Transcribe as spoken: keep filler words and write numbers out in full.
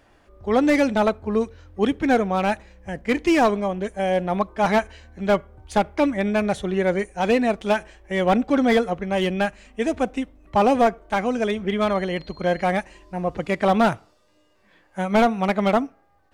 குழந்தைகள் நலக்குழு உறுப்பினருமான கிருத்தி அவங்க வந்து நமக்காக இந்த சட்டம் என்னென்ன சொல்கிறது, அதே நேரத்தில் வன்கொடுமைகள் அப்படின்னா என்ன, இதை பற்றி பல வ தகவல்களையும் விரிவான வகையில் எடுத்துக்கூட இருக்காங்க. நம்ம இப்போ கேட்கலாமா? மேடம் வணக்கம். மேடம்